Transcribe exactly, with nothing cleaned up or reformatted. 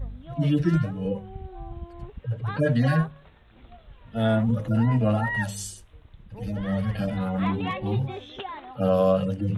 Di itu dulu ketika dia um, bertanding bola atas ketika bola ke dalam itu kalau lagi